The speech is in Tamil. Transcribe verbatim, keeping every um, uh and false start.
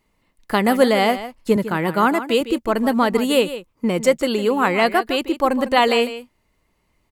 கனவுல எனக்கு அழகான பேத்தி பொறந்த மாதிரியே, நெஜத்திலயும் அழகா பேத்தி பொறந்துட்டாளே...